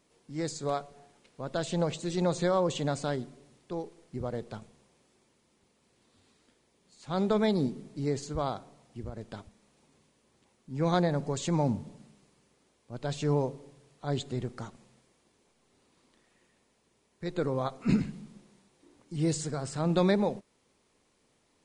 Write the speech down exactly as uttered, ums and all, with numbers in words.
イエスは、私の羊の世話をしなさいと言われた。三度目にイエスは言われた。ヨハネの子シモン、私を愛しているか。ペトロはイエスが三度目も